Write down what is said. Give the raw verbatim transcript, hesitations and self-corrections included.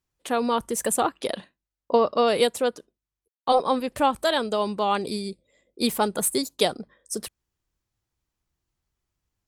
traumatiska saker. Och, och jag tror att om, om vi pratar ändå om barn i, i fantastiken så tror